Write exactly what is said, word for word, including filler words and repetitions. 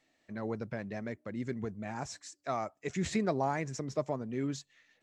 I know with the pandemic, but even with masks, uh, if you've seen the lines and some stuff on the news,